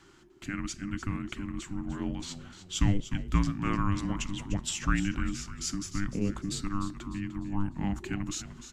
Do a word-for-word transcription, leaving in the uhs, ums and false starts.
cannabis indica and cannabis ruderalis. So it doesn't matter as much as what strain it is, since they all consider to be the root of cannabis.